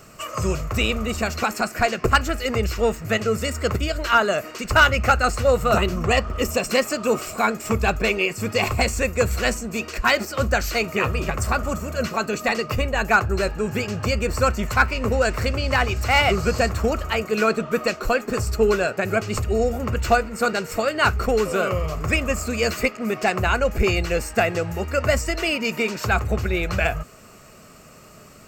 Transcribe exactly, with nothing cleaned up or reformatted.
Du dämlicher Spaß, hast keine Punches in den Strophen. Wenn du siehst, krepieren alle. Titanic-Katastrophe. Dein Rap ist das Letzte, du Frankfurter Bengel. Jetzt wird der Hesse gefressen wie Kalbsunterschenkel. Ja, ganz Frankfurt wutentbrannt durch deine Kindergarten-Rap. Nur wegen dir gibt's dort die fucking hohe Kriminalität. Nun wird dein Tod eingeläutet mit der Colt-Pistole. Dein Rap nicht ohrenbetäubend, sondern Vollnarkose. Uh. Wen willst du hier ficken mit deinem Nanopenis? Deine Mucke beste Medi gegen Schlafprobleme.